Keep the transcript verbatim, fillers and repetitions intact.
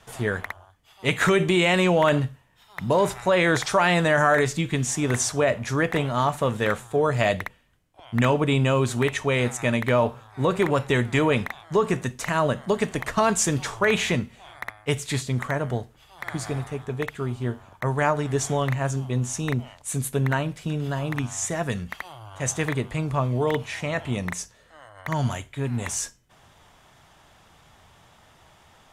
here. It could be anyone. Both players trying their hardest. You can see the sweat dripping off of their forehead. Nobody knows which way it's going to go. Look at what they're doing. Look at the talent. Look at the concentration. It's just incredible. Who's going to take the victory here? A rally this long hasn't been seen since the nineteen ninety-seven Testificate Ping Pong World Champions. Oh my goodness.